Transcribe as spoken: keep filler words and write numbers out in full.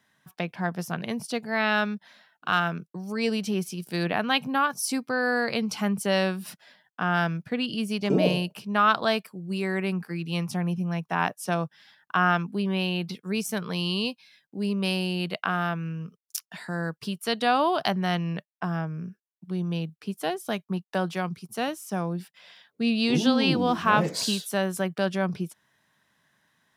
Baked Harvest on Instagram. Um, really tasty food and like not super intensive, um, pretty easy to cool. make, not like weird ingredients or anything like that. So, um, we made recently, we made, um, her pizza dough and then, um, we made pizzas, like make build your own pizzas. So we've, we usually Ooh, will have nice. pizzas, like build your own pizza.